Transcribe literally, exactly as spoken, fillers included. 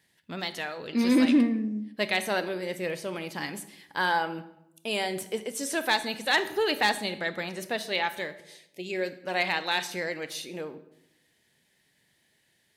Memento. It's just like, like I saw that movie in the theater so many times. Um, and it, it's just so fascinating because I'm completely fascinated by brains, especially after the year that I had last year in which, you know,